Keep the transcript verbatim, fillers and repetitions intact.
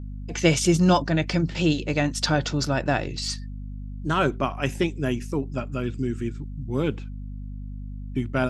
this is not going to compete against titles like those. No, but I think they thought that those movies would do better